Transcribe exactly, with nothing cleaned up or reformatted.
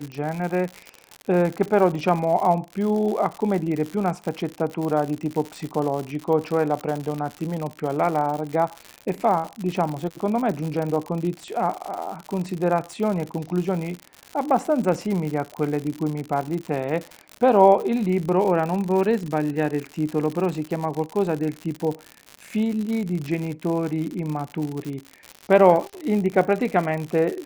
genere, eh, che però diciamo ha un più, ha come dire, più una sfaccettatura di tipo psicologico, cioè la prende un attimino più alla larga e fa, diciamo, secondo me giungendo a, condizio- a, a considerazioni e conclusioni abbastanza simili a quelle di cui mi parli te, però il libro, ora non vorrei sbagliare il titolo, però si chiama qualcosa del tipo Figli di genitori immaturi, però indica praticamente